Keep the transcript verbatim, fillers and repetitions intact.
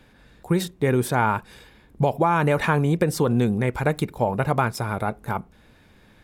คริสเดรูซาบอกว่าแนวทางนี้เป็นส่วนหนึ่งในภารกิจของรัฐบาลสหรัฐครับ